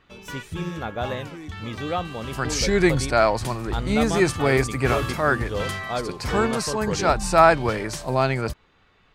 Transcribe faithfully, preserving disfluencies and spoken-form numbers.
For shooting styles, one of the easiest ways to get on target is to turn the slingshot sideways, aligning the